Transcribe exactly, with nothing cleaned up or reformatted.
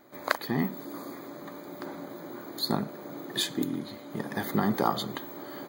Okay, so it should be yeah, F nine thousand.